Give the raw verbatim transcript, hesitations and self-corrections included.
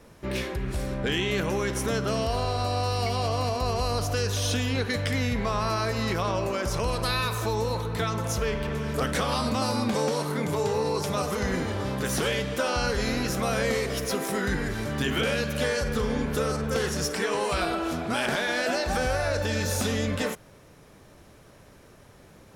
Ich hau jetzt nicht aus, das schiere Klima, ich hau, es hat einfach keinen Zweck. Da kann man machen, was man will, das Wetter ist mir echt zu viel. Die Welt geht unter, das ist klar, meine heile Welt ist in Gefahr.